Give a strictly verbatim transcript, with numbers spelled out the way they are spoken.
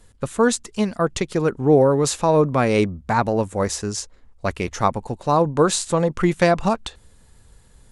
The first inarticulate roar was followed by a babble of voices, like a tropical cloud bursts on a prefab hut.